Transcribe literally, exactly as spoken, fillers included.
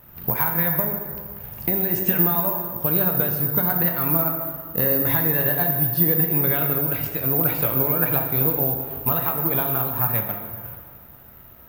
waxaa reeban in la isticmaalo qoryaha baasuukaha dheh ama maxaa la yiraahdaa R P G-ga dheh in magaalada lagu dhex lagu dhex socdo lagu dhex laafeedo oo madaxa lagu ilaalinayo waxaa reeban